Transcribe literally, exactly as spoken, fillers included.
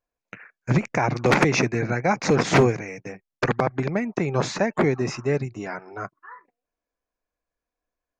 Riccardo fece del ragazzo il suo erede, probabilmente in ossequio ai desideri di Anna.